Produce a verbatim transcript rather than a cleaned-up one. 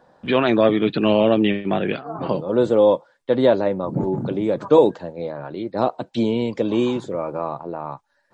ပြောနိုင်သွားပြီလို့ကျွန်တော်တော့မြင်ပါတယ်ဗျဟုတ်လို့ဆိုတော့တတိယလိုင်းမှာကိုကလေးကတော်တော်ခံခဲ့ရတာလေဒါအပြင်ကလေးဆိုတာကဟလာ